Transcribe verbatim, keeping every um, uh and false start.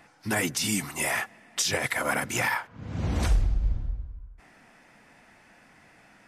Найди мне Джека Воробья.